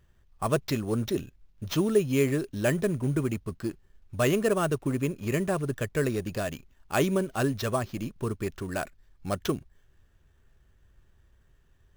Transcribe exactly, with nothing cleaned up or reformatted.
அவற்றில் ஒன்றில், ஜூலை ஏழு லண்டன் குண்டுவெடிப்புக்கு பயங்கரவாதக் குழுவின் இரண்டாவது கட்டளை அதிகாரி அய்மன் அல் ஜவாஹிரி பொறுப்பேற்றுள்ளார் மற்றும்